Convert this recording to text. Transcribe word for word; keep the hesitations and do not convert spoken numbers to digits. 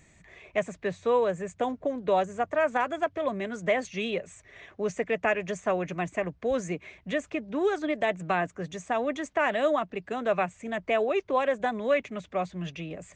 Essas pessoas estão com doses atrasadas há pelo menos dez dias. O secretário de Saúde, Marcelo Puzzi, diz que duas unidades básicas de saúde estarão aplicando a vacina até oito horas da noite nos próximos dias.